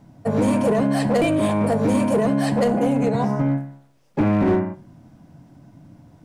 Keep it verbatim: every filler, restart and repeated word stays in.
Negra, negra, negra, negra.